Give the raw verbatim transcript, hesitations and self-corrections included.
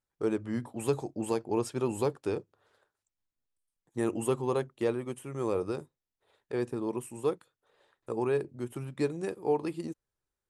Öyle büyük uzak uzak orası biraz uzaktı. Yani uzak olarak yerlere götürmüyorlardı. Evet evet orası uzak. Ya oraya götürdüklerinde oradaki